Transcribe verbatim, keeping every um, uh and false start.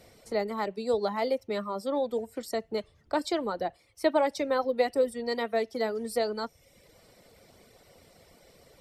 Məsələni hərbi yolla həll etməyə hazır olduğu fürsətini qaçırmadı. Separatçı məğlubiyyəti özündən əvvəlkilərin üzərinə